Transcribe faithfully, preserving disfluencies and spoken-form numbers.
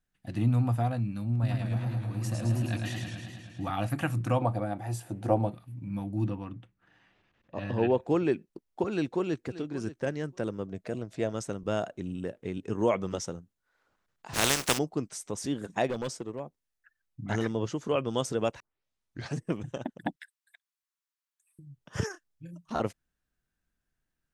قادرين ان هم فعلا ان هم يعملوا حاجه كويسه قوي في الاكشن. وعلى فكره في الدراما كمان، بحس في الدراما موجوده برضو. آه، هو كل ال... كل ال... كل الكاتيجوريز التانية انت لما بنتكلم فيها مثلا بقى ال... ال... الرعب مثلا، هل انت ممكن تستصيغ حاجة مصري رعب؟ انا معاك. لما بشوف رعب مصري بضحك. حرف